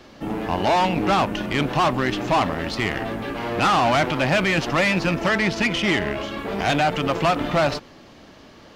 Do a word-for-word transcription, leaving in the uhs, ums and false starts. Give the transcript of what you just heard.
A long drought impoverished farmers here. Now, after the heaviest rains in thirty-six years, and after the flood crest